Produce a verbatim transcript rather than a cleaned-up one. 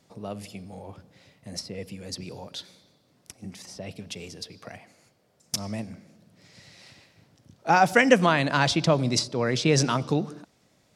love you more, and serve you as we ought. And for the sake of Jesus, we pray. Amen. Uh, a friend of mine, uh, she told me this story. She has an uncle.